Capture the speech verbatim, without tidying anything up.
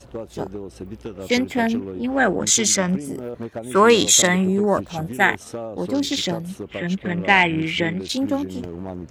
宣称因为我是神子，所以神与我同在，我就是神，神存在于人心中之